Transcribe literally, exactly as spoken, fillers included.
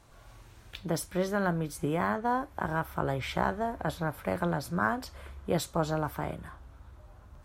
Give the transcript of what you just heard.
Després de la migdiada, agafa l'aixada, es refrega les mans i es posa a la faena.